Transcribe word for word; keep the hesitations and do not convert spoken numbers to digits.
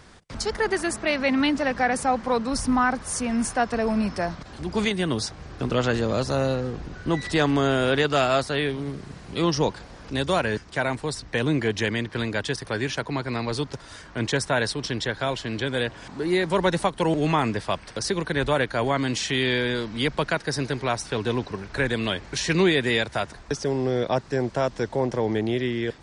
Ce credeți despre evenimentele care s-au produs marți în Statele Unite? Cuvinte nu sunt pentru așa ceva. Asta nu putem reda, asta e, e un joc. Ne doare. Chiar am fost pe lângă gemeni, pe lângă aceste clădiri și acum când am văzut în ce stare sunt și în ce hal și în genere, e vorba de factorul uman, de fapt. Sigur că ne doare ca oameni și e păcat că se întâmplă astfel de lucruri, credem noi. Și nu e de iertat. Este un atentat contra omenirii.